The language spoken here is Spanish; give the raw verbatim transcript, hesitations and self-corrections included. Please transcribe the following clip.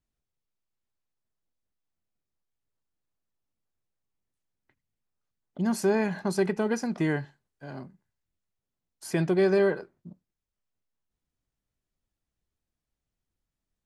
Y no sé, no sé qué tengo que sentir. Eh, siento que de,